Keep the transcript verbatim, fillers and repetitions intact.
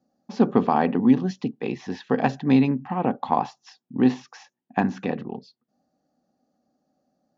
also provide a realistic basis for estimating product costs, risks, and schedules.